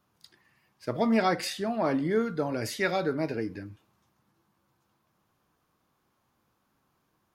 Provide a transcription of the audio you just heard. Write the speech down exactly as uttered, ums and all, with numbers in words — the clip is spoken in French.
Sa première action a lieu dans la Sierra de Madrid.